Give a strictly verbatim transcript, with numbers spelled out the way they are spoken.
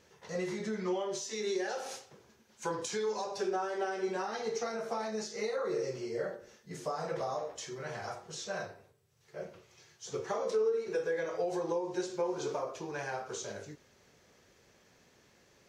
And if you do norm C D F, from two up to nine ninety-nine, you're trying to find this area in here, you find about two point five percent. Okay? So the probability that they're going to overload this boat is about two point five percent. If you